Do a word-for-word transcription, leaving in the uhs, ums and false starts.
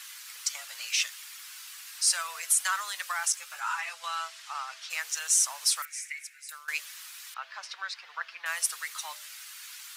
contamination. So it's not only Nebraska, but Iowa, uh, Kansas, all the surrounding states, Missouri. Uh, customers can recognize the recalled